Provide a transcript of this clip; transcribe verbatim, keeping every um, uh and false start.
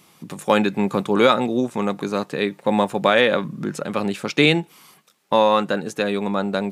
befreundeten Kontrolleur angerufen und habe gesagt, ey, komm mal vorbei, er will es einfach nicht verstehen. Und dann ist der junge Mann dann